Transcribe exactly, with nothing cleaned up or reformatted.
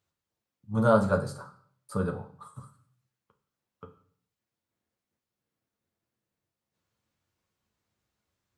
無駄な時間でした。それでも。